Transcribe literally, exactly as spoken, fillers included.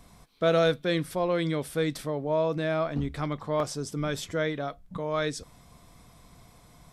But I've been following your feeds for a while now, and you come across as the most straight up guys.